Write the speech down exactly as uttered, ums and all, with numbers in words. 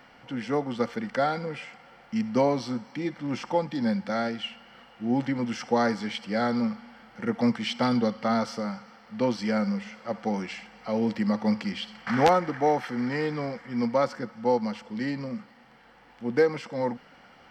dos Jogos Africanos e doze títulos continentais, o último dos quais este ano, reconquistando a taça doze anos após a última conquista. No handebol feminino e no basquetebol masculino, podemos com orgulho